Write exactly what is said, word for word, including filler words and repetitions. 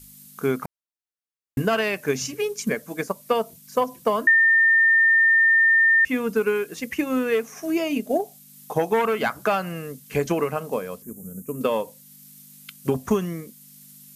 그 옛날에 그 십이 인치 맥북에 썼던, 썼던 씨피유들을 씨피유의 후예이고 그거를 약간 개조를 한 거예요. 어떻게 보면 좀 더 높은